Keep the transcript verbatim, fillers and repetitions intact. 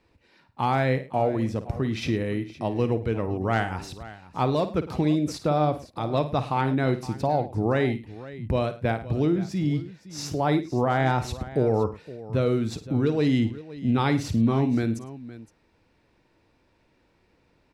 I always appreciate a little bit of rasp. I love the clean stuff. I love the high notes. It's all great, but that bluesy slight rasp or those really nice moments